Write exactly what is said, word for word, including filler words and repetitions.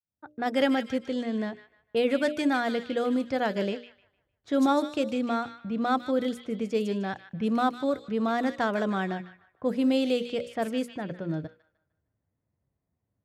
നഗരമധ്യത്തിൽ നിന്ന് എഴുപത്തിനാല് കിലോമീറ്റർ അകലെ ചുമൗകെദിമ ദിമാപൂരിൽ സ്ഥിതിചെയ്യുന്ന ദിമാപൂർ വിമാനത്താവളമാണ് കൊഹിമയിലേക്ക് സർവീസ് നടത്തുന്നത്.